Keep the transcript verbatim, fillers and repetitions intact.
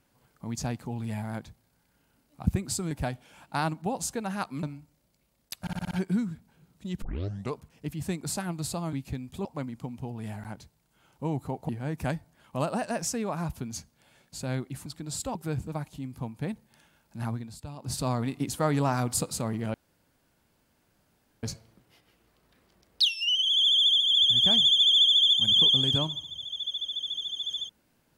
when we take all the air out. I think so, okay. And what's going to happen, um, who can you put your hand up if you think the sound of siren we can pluck when we pump all the air out? Oh, okay. Well, let, let, let's see what happens. So if one's going to stop the, the vacuum pumping, and now we're going to start the siren. It, it's very loud. So, sorry, guys. Okay. I'm going to put the lid on.